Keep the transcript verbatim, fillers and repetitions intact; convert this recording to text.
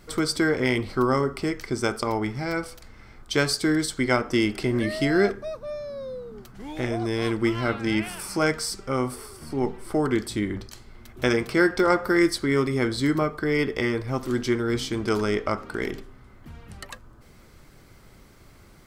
Twister and Heroic Kick, because that's all we have. Jesters, we got the Can You Hear It? And then we have the Flex of Fortitude. And then character upgrades, we only have Zoom upgrade and Health Regeneration Delay upgrade.